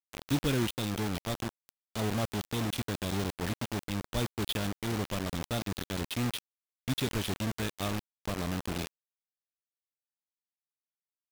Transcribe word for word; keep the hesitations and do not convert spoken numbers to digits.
După reușirea din două mii patru, a urmat o strălucită carieră politică, fiind paisprezece ani europarlamentar, dintre care cinci vicepreședinte al Parlamentului